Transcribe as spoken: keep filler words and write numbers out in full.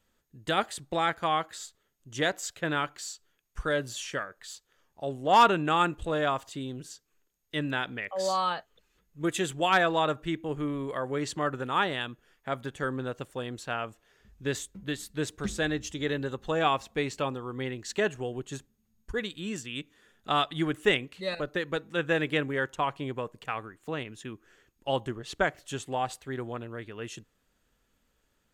Ducks, Blackhawks, Jets, Canucks, Preds, Sharks. A lot of non-playoff teams in that mix. A lot. Which is why a lot of people who are way smarter than I am have determined that the Flames have this this this percentage to get into the playoffs based on the remaining schedule, which is pretty easy, uh, you would think. Yeah. But they, but then again, we are talking about the Calgary Flames, who, all due respect, just lost three to one in regulation.